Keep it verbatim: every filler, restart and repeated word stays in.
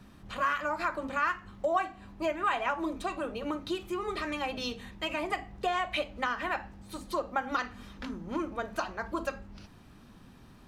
พระแล้วค่ะคุณพระโอ๊ยเวียนไม่ไหวแล้วมึงช่วยกูเดี๋ยวนี้มึงคิดสิว่ามึงทำยังไงดีในการที่จะแก้เผ็ดหนาให้แบบสุดๆมันๆวันจันทร์นะกูจะ